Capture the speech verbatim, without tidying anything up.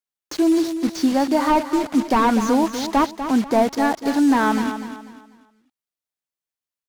Die Tiger gehalten und gaben so Stadt und Delta ihren Namen.